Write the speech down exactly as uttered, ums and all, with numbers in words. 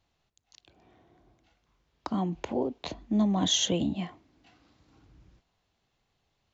компот на машине